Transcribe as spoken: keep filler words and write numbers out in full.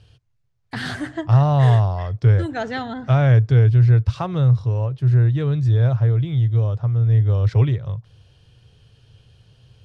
啊，对，这么搞笑吗？哎，对，就是他们和就是叶文洁还有另一个他们那个首领，